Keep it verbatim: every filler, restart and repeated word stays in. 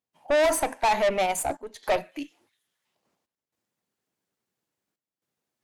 हो सकता है मैं ऐसा कुछ करती।